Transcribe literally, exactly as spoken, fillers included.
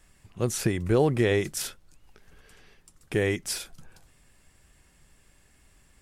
let's see, Bill Gates, Gates,